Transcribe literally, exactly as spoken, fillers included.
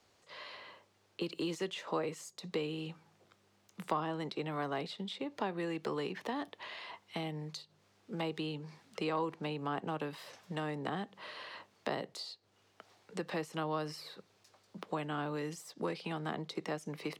It is a choice to be violent in a relationship. I really believe that. And maybe the old me might not have known that, but the person I was when I was working on that in two thousand fifteen